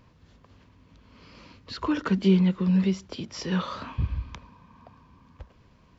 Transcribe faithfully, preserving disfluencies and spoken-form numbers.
сколько денег в инвестициях